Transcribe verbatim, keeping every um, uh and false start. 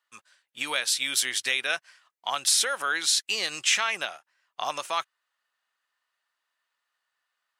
U S users' data on servers in China. On the Fox